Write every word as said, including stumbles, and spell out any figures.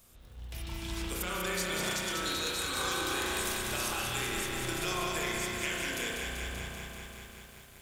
The foundation of this journey lives through the good days, the hot days, the dog days, every day.